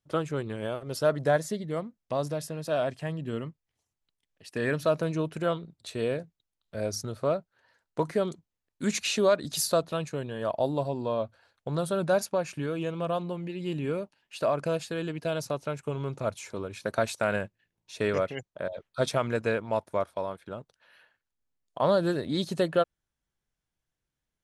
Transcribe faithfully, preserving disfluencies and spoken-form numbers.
Satranç oynuyor ya. Mesela bir derse gidiyorum. Bazı derslere mesela erken gidiyorum. İşte yarım saat önce oturuyorum şeye, e, sınıfa. Bakıyorum üç kişi var, ikisi satranç oynuyor ya. Allah Allah. Ondan sonra ders başlıyor. Yanıma random biri geliyor. İşte arkadaşlarıyla bir tane satranç konumunu tartışıyorlar. İşte kaç tane şey var. e, kaç hamlede mat var falan filan. Ama dedi, iyi ki tekrar